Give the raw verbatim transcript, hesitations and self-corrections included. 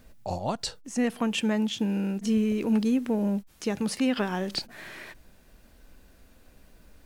Ort? Sehr freundliche Menschen, die Umgebung, die Atmosphäre halt.